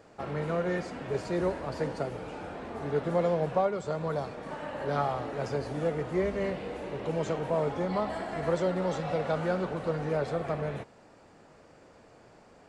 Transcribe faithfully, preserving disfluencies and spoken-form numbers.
A menores de cero a seis años. Y lo estoy hablando con Pablo, sabemos la, la, la sensibilidad que tiene, cómo se ha ocupado el tema, y por eso venimos intercambiando, justo en el día de ayer también